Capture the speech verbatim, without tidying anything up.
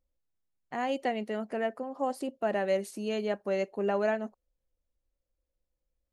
Ah, y también tenemos que hablar con Josie para ver si ella puede colaborarnos